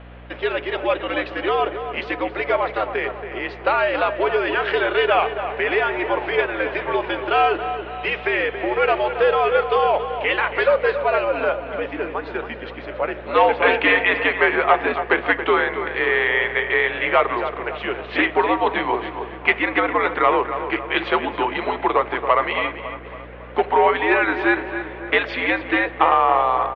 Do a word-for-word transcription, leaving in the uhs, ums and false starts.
Izquierda quiere jugar con el exterior y se complica bastante. Está el apoyo de Ángel Herrera. Pelean y porfían en el círculo central. Dice Munuera Montero, Alberto, que la pelota es para el... Iba a decir el Manchester City, es que se parece. No, es que, es que me haces perfecto en, en, en ligarlo. Las conexiones. Sí, por dos motivos. Que tienen que ver con el entrenador. Que el segundo, y muy importante para mí, con probabilidades de ser el siguiente a...